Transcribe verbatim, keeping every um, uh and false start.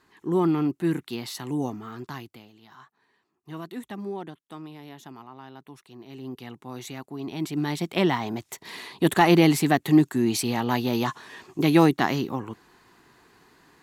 luonnon pyrkiessä luomaan taiteilijaa. He ovat yhtä muodottomia ja samalla lailla tuskin elinkelpoisia kuin ensimmäiset eläimet, jotka edelsivät nykyisiä lajeja ja joita ei ollut.